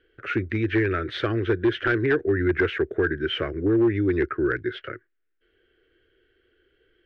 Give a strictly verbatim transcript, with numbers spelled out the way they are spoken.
actually DJing on songs at this time here, or you had just recorded this song? Where were you in your career at this time?